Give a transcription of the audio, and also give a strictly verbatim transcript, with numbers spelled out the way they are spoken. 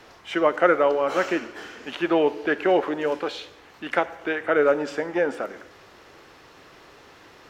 主は彼らをあざけり、憤って恐怖に落とし、怒って彼らに宣言される。